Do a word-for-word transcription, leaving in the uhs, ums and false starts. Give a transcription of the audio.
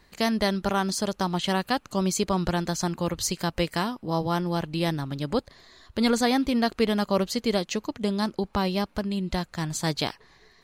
dan peran serta masyarakat, Komisi Pemberantasan Korupsi K P K, Wawan Wardiana menyebut, penyelesaian tindak pidana korupsi tidak cukup dengan upaya penindakan saja.